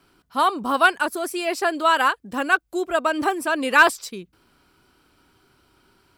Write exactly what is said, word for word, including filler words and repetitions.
हम भवन एसोसिएशन द्वारा धनक कुप्रबंधनसँ निराश छी।